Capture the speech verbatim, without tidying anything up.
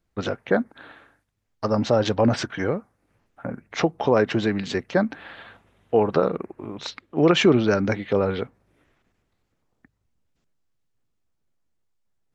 olacakken adam sadece bana sıkıyor. Hani çok kolay çözebilecekken orada e, uğraşıyoruz yani dakikalarca.